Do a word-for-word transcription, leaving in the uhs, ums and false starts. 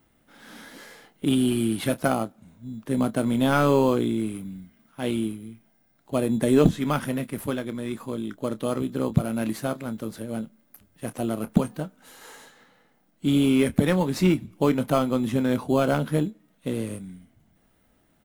y ya está, tema terminado, y hay cuarenta y dos imágenes, que fue la que me dijo el cuarto árbitro, para analizarla, entonces bueno, ya está la respuesta. Y esperemos que sí. Hoy no estaba en condiciones de jugar Ángel, eh,